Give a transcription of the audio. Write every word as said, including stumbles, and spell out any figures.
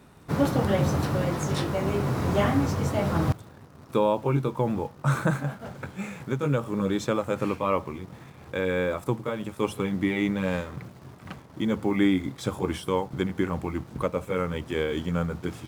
Πώς το βλέπεις αυτό έτσι, δηλαδή Γιάννης και Στέφανος? Το απόλυτο κόμπο. Δεν τον έχω γνωρίσει, αλλά θα ήθελα πάρα πολύ. Ε, αυτό που κάνει και αυτό στο N B A είναι, είναι πολύ ξεχωριστό. Δεν υπήρχαν πολλοί που καταφέρανε και γίνανε τέτοιοι